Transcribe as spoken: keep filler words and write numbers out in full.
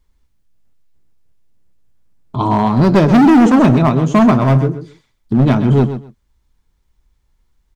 哦，那对他们这个双管挺好，就是双管的话就怎么讲，就是